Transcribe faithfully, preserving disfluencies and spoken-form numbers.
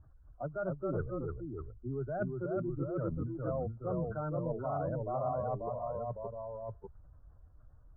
I've got a feeling he was absolutely determined to tell some kind of a lie about our